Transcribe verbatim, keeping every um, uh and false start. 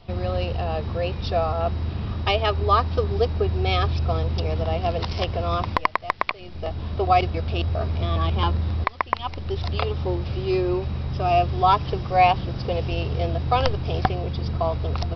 Really a uh, great job. I have lots of liquid mask on here that I haven't taken off yet. That saves the, the white of your paper. And I have, looking up at this beautiful view, so I have lots of grass that's going to be in the front of the painting, which is called the, the